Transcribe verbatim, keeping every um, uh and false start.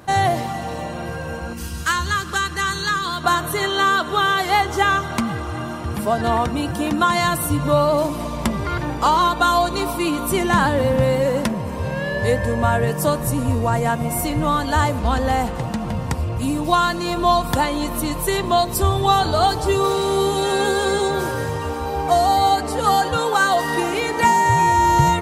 Alágbádá ńlá ọba tí ńlá bọ́ ayé já. Fọ̀nà mi kí n máa yá sígbó. Ọba onífìtílà rere. Èdùmàrè tó ti wáyà mi sínú ọlá ìmọ́lẹ̀. Ìwọ ni mo fẹ̀yìntì tí mo tún wò lójú. Ojú Olúwa ò kì í